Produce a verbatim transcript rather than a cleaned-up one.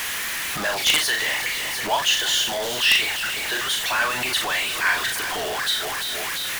Melchizedek watched a small ship that was ploughing its way out of the port.